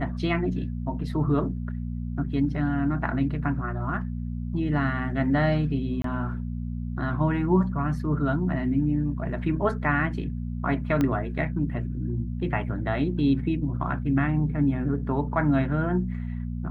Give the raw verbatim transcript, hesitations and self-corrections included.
là trend đấy chị, một cái xu hướng nó khiến cho nó tạo nên cái văn hóa đó. Như là gần đây thì uh, uh, Hollywood có xu hướng gọi là như gọi là phim Oscar chị, họ theo đuổi các cái giải thưởng đấy, thì phim của họ thì mang theo nhiều yếu tố con người hơn,